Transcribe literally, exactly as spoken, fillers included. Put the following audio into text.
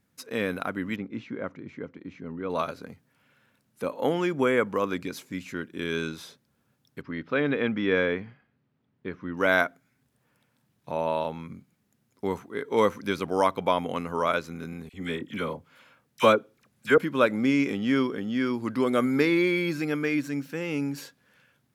And I'd be reading issue after issue after issue and realizing the only way a brother gets featured is if we play in the N B A, if we rap, um, or if, or if there's a Barack Obama on the horizon, then he may, you know. But there are people like me and you and you who are doing amazing, amazing things,